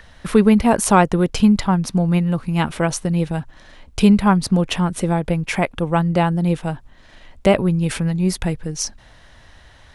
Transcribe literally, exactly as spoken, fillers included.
If we went outside, there were ten times more men looking out for us than ever, ten times more chance of our being tracked or run down than ever. That we knew from the newspapers.